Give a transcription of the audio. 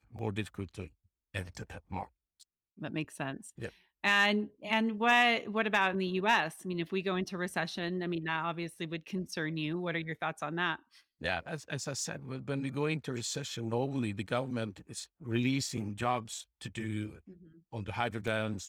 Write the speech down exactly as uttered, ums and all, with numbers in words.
more difficult to enter that market. That makes sense. Yeah. And and what what about in the U S? I mean, if we go into recession, I mean, that obviously would concern you. What are your thoughts on that? Yeah, as as I said, when we go into recession, normally the government is releasing jobs to do mm-hmm. on the hydrogen